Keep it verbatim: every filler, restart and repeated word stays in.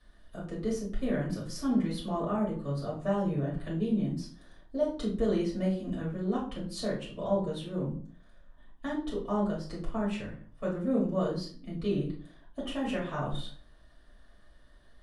of the disappearance of sundry small articles of value and convenience led to Billy's making a reluctant search of Olga's room, and to Olga's departure, for the room was, indeed, a treasure house.